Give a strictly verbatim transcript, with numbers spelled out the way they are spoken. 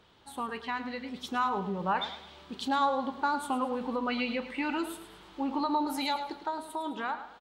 Sonra kendileri ikna oluyorlar. İkna olduktan sonra uygulamayı yapıyoruz. Uygulamamızı yaptıktan sonra